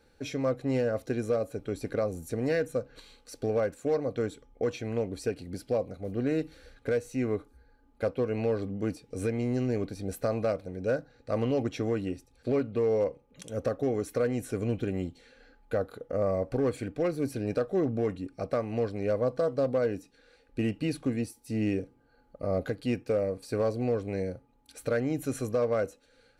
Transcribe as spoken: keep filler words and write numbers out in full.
В следующем окне авторизации, то есть экран затемняется, всплывает форма, то есть очень много всяких бесплатных модулей, красивых, которые, может быть, заменены вот этими стандартными, да, там много чего есть. Вплоть до такого страницы внутренней, как э, профиль пользователя, не такой убогий, а там можно и аватар добавить, переписку вести, э, какие-то всевозможные страницы создавать.